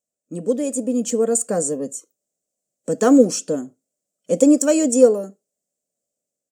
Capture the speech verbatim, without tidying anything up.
Не буду я тебе ничего рассказывать. Потому что это не твое дело.